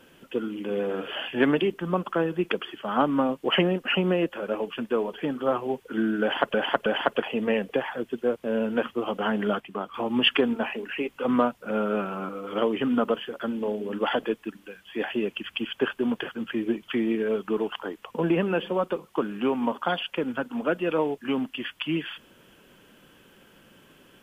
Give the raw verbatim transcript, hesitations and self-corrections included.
جمالية المنطقة هذيك بصفة عامة وحمايتها. راهو باش ندور فين راهو حتى حتى حتى الحماية نتاعها كذا ناخذها بعين الاعتبار. هو مش كان ناحية الحيط، أما راهو يهمنا برشا أنه الوحدات السياحية كيف كيف تخدم وتخدم في في ظروف طيبة. واللي يهمنا الشواطئ الكل. اليوم ما قاش كان هدم غادي، راهو اليوم كيف كيف